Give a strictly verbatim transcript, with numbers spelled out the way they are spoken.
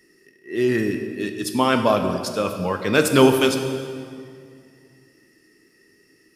it, it, it's mind-boggling stuff, Mark, and that's no offense.